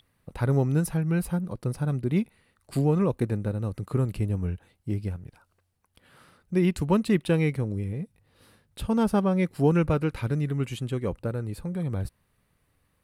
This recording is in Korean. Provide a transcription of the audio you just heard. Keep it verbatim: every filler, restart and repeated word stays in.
다름없는 삶을 산 어떤 사람들이 구원을 얻게 된다는 어떤 그런 개념을 얘기합니다. 근데 이 두 번째 입장의 경우에 천하 사방에 구원을 받을 다른 이름을 주신 적이 없다는 이 성경의 말씀,